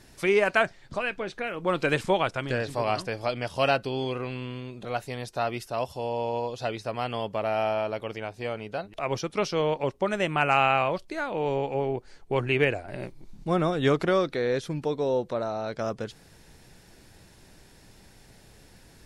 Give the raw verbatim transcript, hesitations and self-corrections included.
fría, tal. Joder, pues claro, bueno, te desfogas también. Te desfogas, poco, ¿no? te mejora tu relación esta vista-ojo, o sea, vista-mano para la coordinación y tal. ¿A vosotros o, os pone de mala hostia o, o, o os libera? Eh? Bueno, yo creo que es un poco para cada persona.